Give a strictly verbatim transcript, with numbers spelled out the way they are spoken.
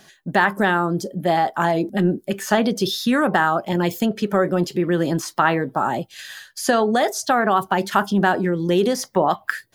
background that I am excited to hear about, and I think people are going to be really inspired by. So let's start off by talking about your latest book,